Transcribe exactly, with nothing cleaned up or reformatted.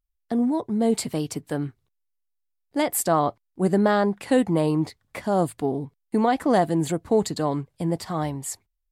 and what motivated them. Let's start with a man codenamed Curveball, who Michael Evans reported on in the Times.